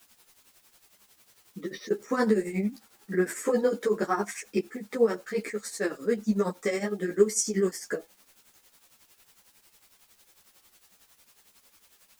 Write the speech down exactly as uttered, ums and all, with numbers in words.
De ce point de vue, le phonautographe est plutôt un précurseur rudimentaire de l'oscilloscope.